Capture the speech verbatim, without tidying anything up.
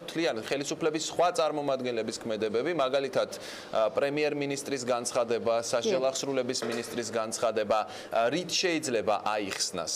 თლიანი ხელისუფლების სხვა წარმომადგენლების ქმედებები, მაგალითად პრემიერ-მინისტრის განცხადება, საშინაო აღსრულების მინისტრის განცხადება, რით შეიძლება აიხსნას